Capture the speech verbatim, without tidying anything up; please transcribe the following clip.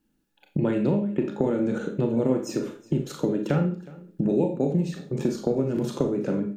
Майно підкорених новгородців і псковитян було повністю конфісковане московитами.